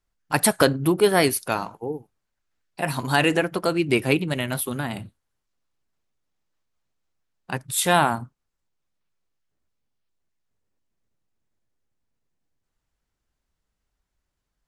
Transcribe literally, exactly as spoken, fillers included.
अच्छा, कद्दू के साइज का। ओ यार, हमारे इधर तो कभी देखा ही नहीं मैंने, ना सुना है। अच्छा।